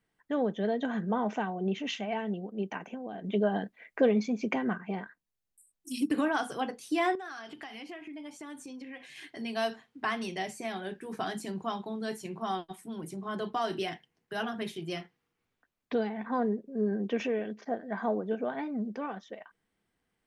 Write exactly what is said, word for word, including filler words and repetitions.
那我觉得就很冒犯我，你是谁啊？你你打听我这个个人信息干嘛呀？你多少岁？我的天呐，就感觉像是那个相亲，就是那个把你的现有的住房情况、工作情况、父母情况都报一遍，不要浪费时间。对，然后嗯，就是他，然后我就说，哎，你多少岁啊？